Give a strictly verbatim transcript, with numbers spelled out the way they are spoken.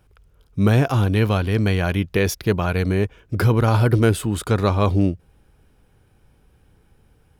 میں آنے والے معیاری ٹیسٹ کے بارے میں گھبراہٹ محسوس کر رہا ہوں۔